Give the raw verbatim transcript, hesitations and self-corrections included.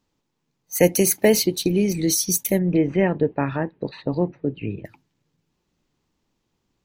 Cette espèce utilise le système des aires de parade pour se reproduire.